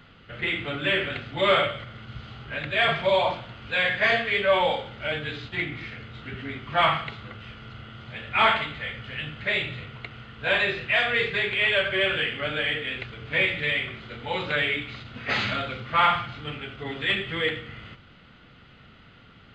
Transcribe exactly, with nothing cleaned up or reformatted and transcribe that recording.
people live and work, and therefore there can be no uh, distinctions between craftsmanship and architecture and painting. That is, everything in a building, whether it is the paintings, the mosaics, uh, the craftsman that goes into it,